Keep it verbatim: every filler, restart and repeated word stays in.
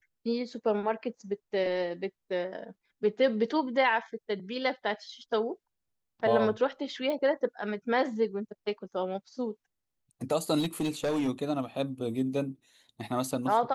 في سوبر ماركتس بت بت بت بتبدع في التتبيله بتاعت الشيش طاووق، فلما اه. تروح تشويها كده تبقى متمزج وانت بتاكل، تبقى مبسوط. انت اصلا ليك في الشوي وكده؟ انا بحب جدا. احنا مثلا اه نخرج